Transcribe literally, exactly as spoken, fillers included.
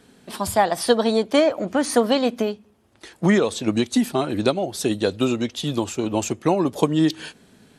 Français à la sobriété, on peut sauver l'été. Oui, alors c'est l'objectif, hein, évidemment. C'est, il y a deux objectifs dans ce, dans ce plan. Le premier,